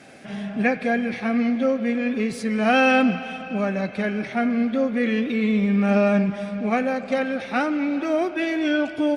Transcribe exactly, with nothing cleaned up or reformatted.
لك الحمد بالإسلام ولك الحمد بالإيمان ولك الحمد بالقرآن.